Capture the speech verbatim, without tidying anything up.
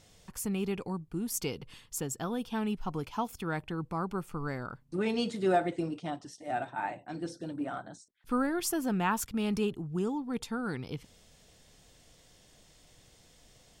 Vaccinated or boosted, says L A County Public Health Director Barbara Ferrer. We need to do everything we can to stay out of high. I'm just going to be honest. Ferrer says a mask mandate will return if